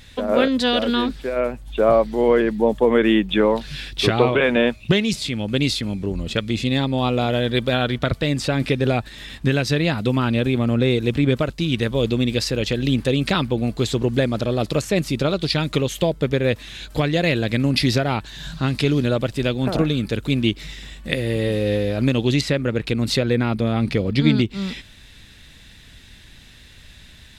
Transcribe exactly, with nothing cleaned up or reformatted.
Ciao, buongiorno. Ciao, ciao a voi, buon pomeriggio. Ciao. Tutto bene? Benissimo, benissimo Bruno. Ci avviciniamo alla ripartenza anche della, della Serie A. Domani arrivano le, le prime partite, poi domenica sera c'è l'Inter in campo con questo problema, tra l'altro assensi. Tra l'altro c'è anche lo stop per Quagliarella, che non ci sarà anche lui nella partita contro ah. l'Inter, quindi eh, almeno così sembra, perché non si è allenato anche oggi. Quindi mm-hmm.